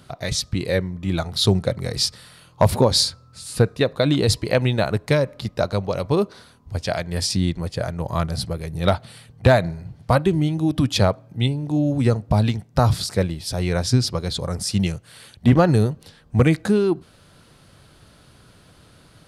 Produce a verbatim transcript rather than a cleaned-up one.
S P M dilangsungkan, guys. Of course, setiap kali S P M ni nak dekat, kita akan buat apa? Bacaan Yasin, bacaan doa dan sebagainya lah. Dan pada minggu tu Cap, minggu yang paling tough sekali saya rasa sebagai seorang senior, di mana mereka